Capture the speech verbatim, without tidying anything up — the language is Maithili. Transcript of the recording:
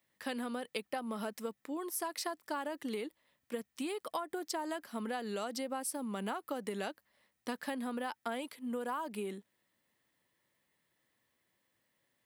जखन हमर एकटा महत्वपूर्ण साक्षात्कारक लेल प्रत्येक ऑटो चालक हमरा लऽ जेबासँ मना कऽ देलक तखन हमरा आँखि नोरा गेल।